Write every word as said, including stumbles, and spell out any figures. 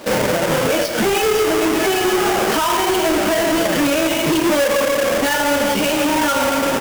It's crazy when you think how many incredibly creative people not only came from